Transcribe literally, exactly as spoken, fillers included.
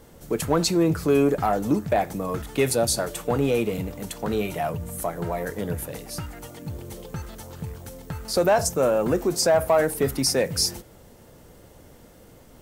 which once you include our loopback mode gives us our twenty-eight in and twenty-eight out FireWire interface. So that's the Liquid Sapphire fifty-six.